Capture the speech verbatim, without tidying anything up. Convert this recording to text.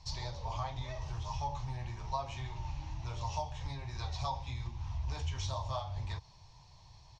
stands behind you. There's a whole community that loves you. There's a whole community that's helped you lift yourself up and get